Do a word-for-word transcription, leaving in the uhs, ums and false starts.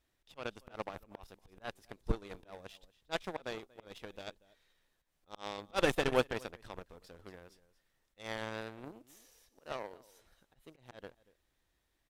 killed at the Battleby from Mossically. That is completely embellished. Not sure why they why they showed that. Um, but they said it was based on the comic book, so who knows. And what else? I think I had a,